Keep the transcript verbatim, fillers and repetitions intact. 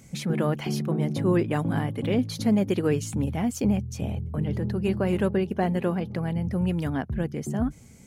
심으로 다시 보면 좋을 영화들을 추천해드리고 있습니다. 시네챗. 오늘도 독일과 유럽을 기반으로 활동하는 독립영화 프로듀서